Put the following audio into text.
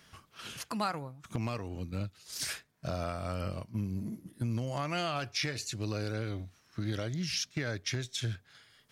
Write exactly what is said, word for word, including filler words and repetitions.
В Комарово. В Комарово, да. А, ну, она отчасти была иронически, отчасти